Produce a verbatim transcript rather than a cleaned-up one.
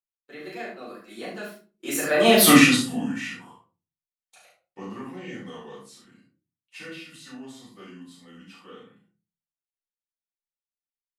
привлекают новых клиентов и сохраняют существующих. Подрывные инновации чаще всего создаются новичками.